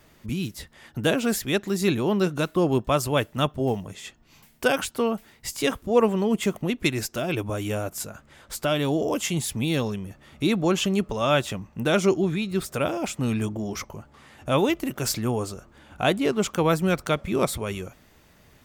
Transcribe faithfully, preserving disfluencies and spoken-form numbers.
Бить даже светло-зеленых готовы позвать на помощь. Так что с тех пор, внучек, мы перестали бояться, стали очень смелыми и больше не плачем, даже увидев страшную лягушку. А вытри-ка слезы, а дедушка возьмет копье свое